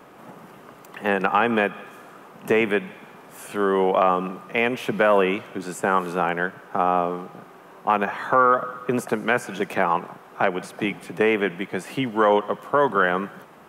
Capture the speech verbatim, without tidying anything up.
And I met David through um, Ann Shabelli, who's a sound designer. Uh, on her instant message account, I would speak to David because he wrote a program